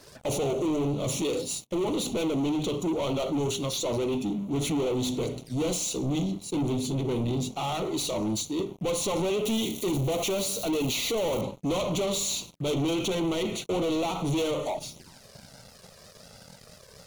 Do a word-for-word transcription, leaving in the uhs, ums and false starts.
of our own affairs. I want to spend a minute or two on that notion of sovereignty, which we all respect. Yes, we, Saint Vincent and the Grenadines, are a sovereign state, but sovereignty is buttressed and ensured not just by military might or the lack thereof,